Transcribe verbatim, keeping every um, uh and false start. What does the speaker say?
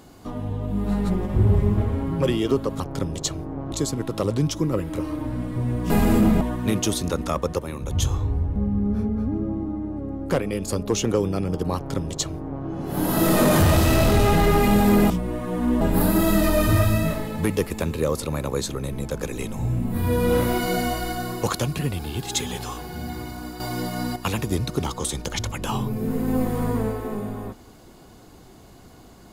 మరి ఏదో మాత్రం నిజం చేసినట్టు తలదించుకున్నావేంట్రా? నేను చూసిందంతా అబద్ధమై ఉండొచ్చు, కానీ నేను సంతోషంగా ఉన్నానన్నది మాత్రం నిజం. బిడ్డకి తండ్రి అవసరమైన వయసులో నేను నీ దగ్గర లేను. ఒక తండ్రిగా నేను ఏది చేయలేదు. అలాంటిది ఎందుకు నా కోసం ఇంత కష్టపడ్డావు?